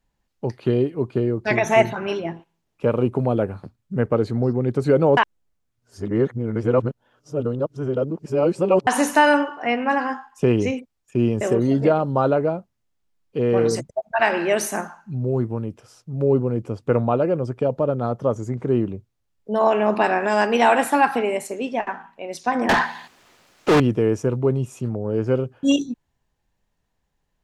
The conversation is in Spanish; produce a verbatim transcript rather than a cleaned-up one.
Ok, ok, ok, Una casa de ok. familia. Qué rico Málaga. Me pareció muy bonita ciudad. No, sí, no será. Solo una, pues, será, no, se ha visto la- ¿Has estado en Málaga? Sí, Sí, sí, en ¿te gusta? Sevilla, Málaga, Bueno, eh, se es maravillosa. muy bonitas, muy bonitas. Pero Málaga no se queda para nada atrás, es increíble. No, no, para nada. Mira, ahora está la Feria de Sevilla, en España. Uy, debe ser buenísimo, debe ser. Y